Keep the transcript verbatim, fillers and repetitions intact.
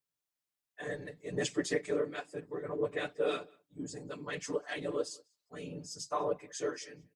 And in this particular method, we're going to look at the using the mitral annulus plane systolic exertion